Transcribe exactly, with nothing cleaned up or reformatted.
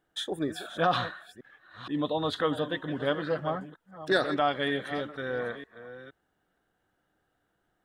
of niet? Ja, iemand anders koos dat ik hem moet hebben, zeg maar. Ja. En daar reageert uh, uh,